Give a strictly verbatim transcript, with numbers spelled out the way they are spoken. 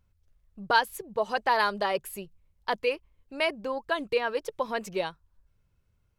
ਬੱਸ ਬਹੁਤ ਆਰਾਮਦਾਇਕ ਸੀ ਅਤੇ ਮੈਂ ਦੋ ਘੰਟਿਆਂ ਵਿੱਚ ਪਹੁੰਚ ਗਿਆ।